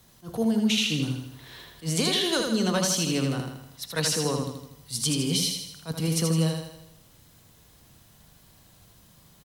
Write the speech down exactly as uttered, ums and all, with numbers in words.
Знакомый мужчина. «Здесь живет Нина Васильевна?» – спросил он. «Здесь», – ответил я.